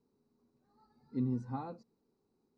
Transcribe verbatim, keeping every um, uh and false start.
In his heart